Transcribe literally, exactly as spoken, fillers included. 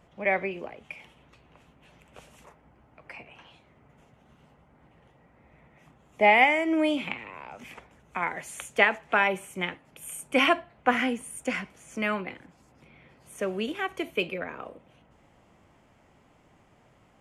whatever you like. Okay. Then we have our step-by-step, step-by-step snowman. So we have to figure out